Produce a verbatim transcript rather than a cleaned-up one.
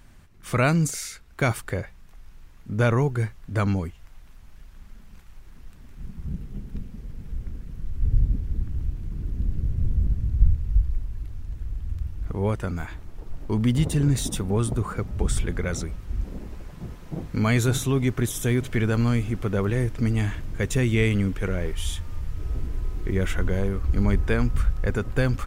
Франц Кафка. Дорога домой. Вот она, убедительность воздуха после грозы. Мои заслуги предстают передо мной и подавляют меня, хотя я и не упираюсь. Я шагаю, и мой темп — это темп